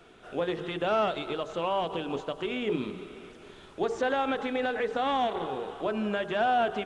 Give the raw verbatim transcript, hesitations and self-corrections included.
والاهتداء إلى الصراط المستقيم والسلامة من العثار والنجاة